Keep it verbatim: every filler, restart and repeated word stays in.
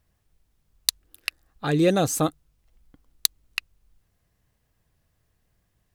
Alianasa